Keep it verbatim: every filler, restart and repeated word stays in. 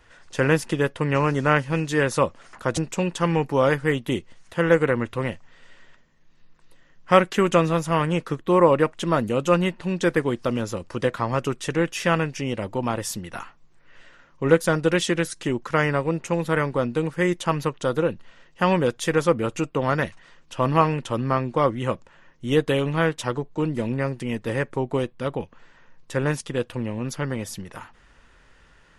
젤렌스키 대통령은 이날 현지에서 가진 총참모부와의 회의 뒤 텔레그램을 통해 하르키우 전선 상황이 극도로 어렵지만 여전히 통제되고 있다면서 부대 강화 조치를 취하는 중이라고 말했습니다. 올렉산드르 시르스키 우크라이나군 총사령관 등 회의 참석자들은 향후 며칠에서 몇 주 동안에 전황 전망과 위협, 이에 대응할 자국군 역량 등에 대해 보고했다고 젤렌스키 대통령은 설명했습니다.